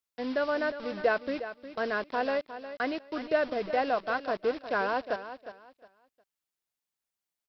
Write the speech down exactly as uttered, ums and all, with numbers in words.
अंदवनात विद्यापीठ, अनाथालय आणि कुड्ड्या भेड्ड्या लोकां खातीर शाळा आसा।